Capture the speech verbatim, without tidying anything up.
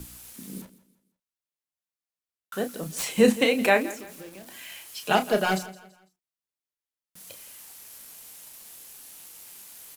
Schritt, um es in Gang zu bringen. Ich glaube, da darfst